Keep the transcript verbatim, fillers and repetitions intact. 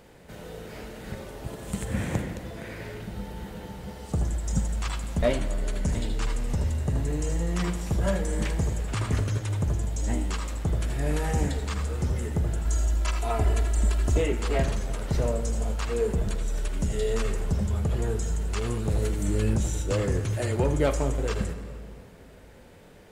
Hey. Hey. Hey. Show my cousin. Yeah, my cousin. Yes, sir. Hey, what we got fun for that day?